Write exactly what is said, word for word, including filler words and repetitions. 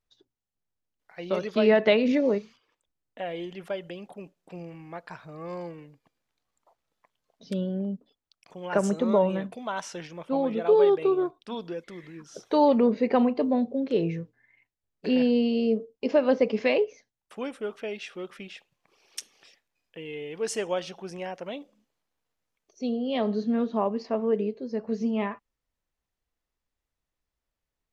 Aí Só ele que vai... até enjoei. É, aí ele vai bem com, com macarrão. Sim. Com lasanha, fica muito bom, né? Com massas, de uma forma tudo, geral, tudo, vai bem. Tudo. Né? Tudo, é tudo isso. Tudo, fica muito bom com queijo. E, e foi você que fez? Fui, fui eu que fiz, foi eu que fiz. E você gosta de cozinhar também? Sim, é um dos meus hobbies favoritos, é cozinhar.